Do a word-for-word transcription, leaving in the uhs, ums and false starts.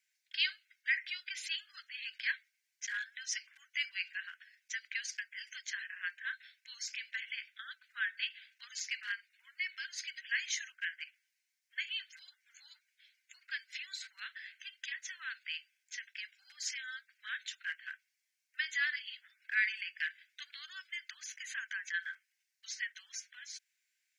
क्यों, लड़कियों के सींग होते हैं क्या? चांद ने उसे घूरते हुए कहा, जबकि उसका दिल तो चाह रहा था वो उसके पहले आंख फाड़ने और उसके बाद घूरने पर उसकी धुलाई शुरू कर दे। नहीं, वो वो वो कंफ्यूज हुआ कि क्या जवाब दे, जबकि वो उसे आंख मार चुका था। मैं जा रही हूँ गाड़ी लेकर, तुम दोनों अपने दोस्त के साथ आ जाना। उसने दोस्त पर